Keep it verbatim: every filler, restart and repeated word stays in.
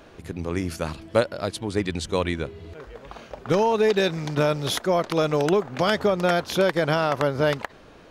He couldn't believe that, but I suppose they didn't score either. No, they didn't, and Scotland will look back on that second half and think,